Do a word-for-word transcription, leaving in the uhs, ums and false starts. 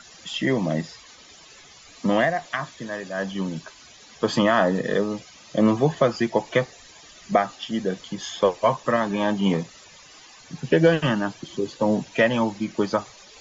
existiu, mas não era a finalidade única. Tipo assim, ah, eu, eu não vou fazer qualquer batida aqui só pra ganhar dinheiro. Porque ganha, né? As pessoas tão, querem ouvir coisa